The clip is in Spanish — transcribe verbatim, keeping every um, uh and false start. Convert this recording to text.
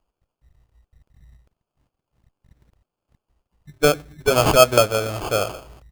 Demasiado plata, demasiado.